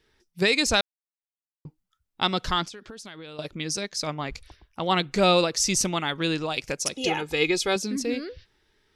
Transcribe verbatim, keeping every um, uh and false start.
Vegas, I, I'm a concert person. I really like music. So I'm like, I want to go like see someone I really like that's like yeah. doing a Vegas residency. Mm-hmm.